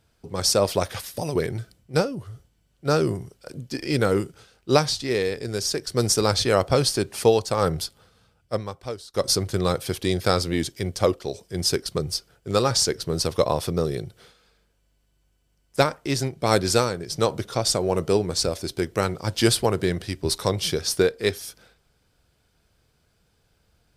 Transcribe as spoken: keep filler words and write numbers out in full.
myself like a following. No, no. You know, last year, in the six months of last year, I posted four times and my posts got something like fifteen thousand views in total in six months. In the last six months, I've got half a million. That isn't by design. It's not because I want to build myself this big brand. I just want to be in people's conscious that if